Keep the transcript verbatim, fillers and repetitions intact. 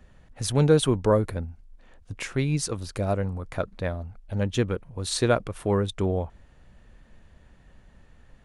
His windows were broken, the trees of his garden were cut down, and a gibbet was set up before his door.